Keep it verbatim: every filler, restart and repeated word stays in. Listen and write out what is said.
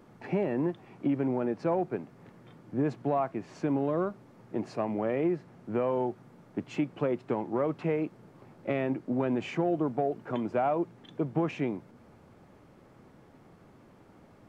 pin even when it's opened. This block is similar in some ways, though the cheek plates don't rotate, and when the shoulder bolt comes out, the bushing